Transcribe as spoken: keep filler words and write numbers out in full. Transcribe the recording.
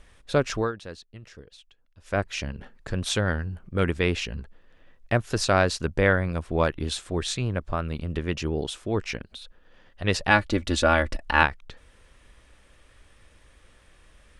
Such words as interest, affection, concern, motivation emphasize the bearing of what is foreseen upon the individual's fortunes and his active desire to act.